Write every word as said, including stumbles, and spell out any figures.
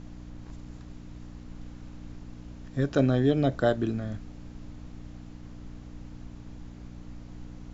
это наверно кабельное